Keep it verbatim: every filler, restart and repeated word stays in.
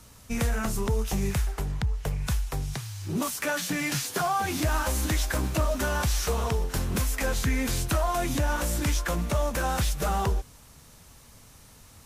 разлуки. Ну скажи, что я слишком долго шел, ну скажи, что я слишком долго ждал.